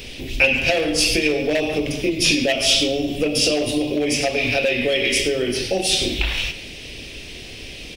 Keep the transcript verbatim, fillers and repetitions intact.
and parents feel welcomed into that school, themselves not always having had a great experience of school.